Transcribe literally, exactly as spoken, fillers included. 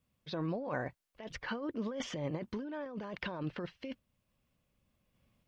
or more. That's code LISTEN at Blue Nile dot com for fifty